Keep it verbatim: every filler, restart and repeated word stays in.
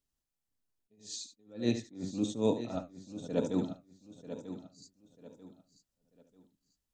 Es incluso a terapeutas.